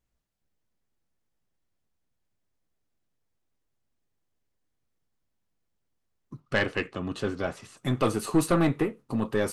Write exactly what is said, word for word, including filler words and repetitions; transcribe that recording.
Perfecto, muchas gracias. Entonces, justamente, como te das